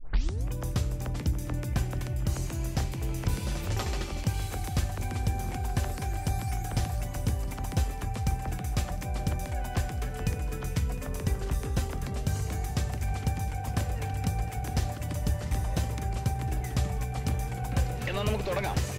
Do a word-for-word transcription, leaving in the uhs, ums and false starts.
എന്നാൽ നമുക്ക് തുടങ്ങാം.